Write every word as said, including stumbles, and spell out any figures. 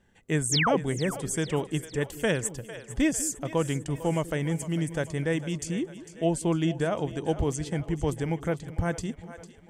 as Zimbabwe has to settle its debt first. This, according to former Finance Minister Tendai Biti, also leader of the opposition People's Democratic Party,